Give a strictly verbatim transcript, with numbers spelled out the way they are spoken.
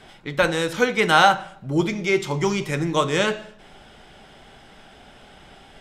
일단은 설계나 모든 게 적용이 되는 거는